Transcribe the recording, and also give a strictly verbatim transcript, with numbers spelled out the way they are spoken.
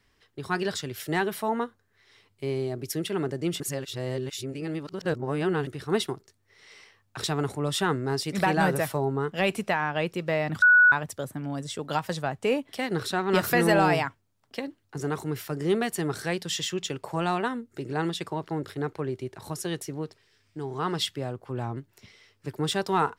אני יכולה להגיד לך שלפני הרפורמה, הביצועים של המדדים של שמדינגן מבדות לברויון על פי חמש מאות. עכשיו אנחנו לא שם, מאז שהתחילה הרפורמה. ראיתי, ראיתי בארץ פרסמו איזשהו גרף השוואתי. כן, עכשיו אנחנו... יפה זה לא היה. כן, אז אנחנו מפגרים בעצם אחרי התאוששות של כל העולם, בגלל מה שקורה פה מבחינה פוליטית, החוסר יציבות נורא משפיע על כולם, וכמו שאת רואה,